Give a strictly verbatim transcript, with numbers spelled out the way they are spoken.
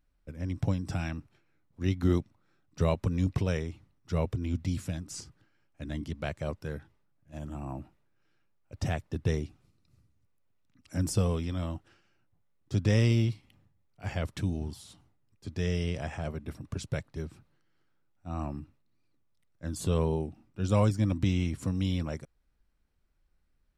at any point in time, regroup, draw up a new play, draw up a new defense, and then get back out there and um, attack the day. And so, you know, today I have tools. Today I have a different perspective. Um, and so there's always going to be, for me, like